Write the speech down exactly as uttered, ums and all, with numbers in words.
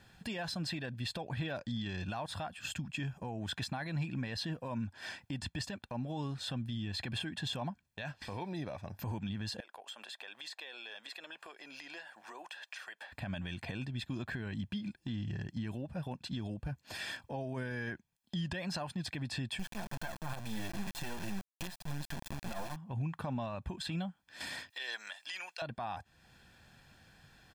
Det er sådan set, at vi står her i Louds radiostudie og skal snakke en hel masse om et bestemt område, som vi skal besøge til sommer. Ja, forhåbentlig i hvert fald. Forhåbentlig, hvis alt går som det skal. Vi skal, vi skal nemlig på en lille roadtrip, kan man vel kalde det. Vi skal ud og køre i bil i, i Europa, rundt i Europa. Og øh, i dagens afsnit skal vi til Tyskland, og derfor har vi inviteret en gæst med i studiet, Laura, og hun kommer på senere. Øhm, lige nu der er det bare